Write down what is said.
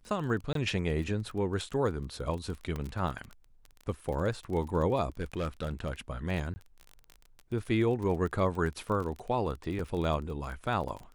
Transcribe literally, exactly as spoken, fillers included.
Some replenishing agents will restore themselves if given time. The forest will grow up if left untouched by man. The field will recover its fertile quality if allowed to lie fallow.